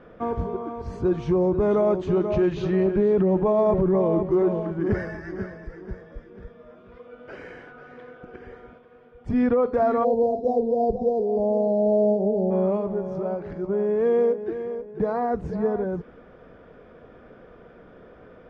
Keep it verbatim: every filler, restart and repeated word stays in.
سه شعبه را چو کشیدی رباب را کشیدی، تیر رو در آوردن عبدالله به صخره دست گرفت.